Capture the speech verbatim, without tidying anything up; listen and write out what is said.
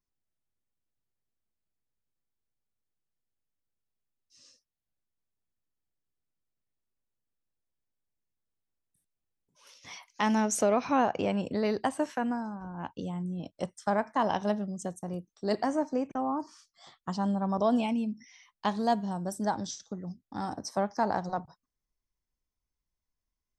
انا بصراحة يعني للأسف انا يعني اتفرجت على اغلب المسلسلات للأسف. ليه؟ طبعا عشان رمضان يعني اغلبها، بس لا مش كله. آه، اتفرجت على اغلبها.